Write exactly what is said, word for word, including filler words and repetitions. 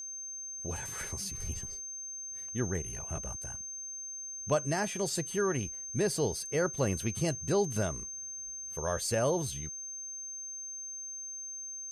whatever else you need. Your radio, how about that? But national security, missiles, airplanes, we can't build them for ourselves. You